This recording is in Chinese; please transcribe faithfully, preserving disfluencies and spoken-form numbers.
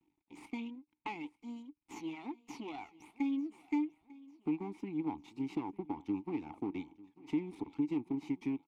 三二一九九三三。本公司以往之绩效不保证未来获利，且与所推荐分析之